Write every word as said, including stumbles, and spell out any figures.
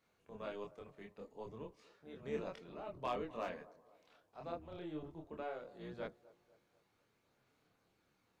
ನೂರ ಐವತ್ತನೇ ಫೀಟ್ ಹೋದ್ರು ನೀರು ಹತ್ತಲಿಲ್ಲ, ಅದು ಬಾವಿ ಡ್ರೈ ಆಯ್ತು. ಅದಾದ್ಮೇಲೆ ಇವ್ರಿಗೂ ಕೂಡ ಏಜ್ ಆಗ್ತದೆ.